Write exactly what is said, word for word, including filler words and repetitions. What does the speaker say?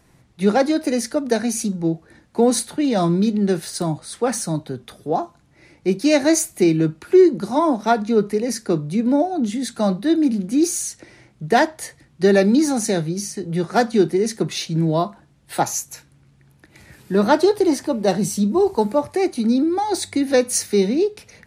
du radiotélescope d'Arecibo, construit en mille neuf cent soixante-trois et qui est resté le plus grand radiotélescope du monde jusqu'en deux mille dix, date de la mise en service du radiotélescope chinois FAST. Le radiotélescope d'Arecibo comportait une immense cuvette sphérique